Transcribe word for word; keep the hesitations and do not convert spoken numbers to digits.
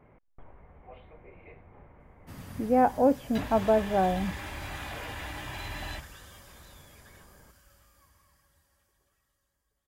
Я очень обожаю.